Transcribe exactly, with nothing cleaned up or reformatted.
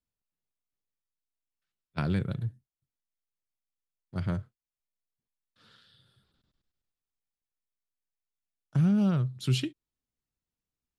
Dale, dale. Ajá. Ah, sushi.